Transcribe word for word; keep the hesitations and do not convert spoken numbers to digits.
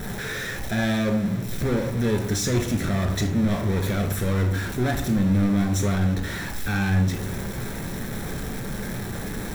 Um, but the, the safety car did not work out for him, left him in no man's land, and